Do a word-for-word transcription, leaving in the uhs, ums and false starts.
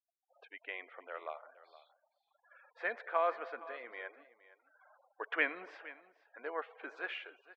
to be gained from their lives. Saints Cosmas and Damian were twins, and they were physicians.